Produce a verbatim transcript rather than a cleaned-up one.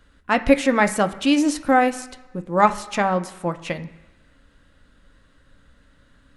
I picture myself Jesus Christ with Rothschild's fortune.